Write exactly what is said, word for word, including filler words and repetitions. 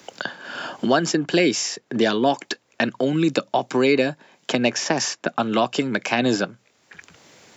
Once in place, they are locked and only the operator can access the unlocking mechanism.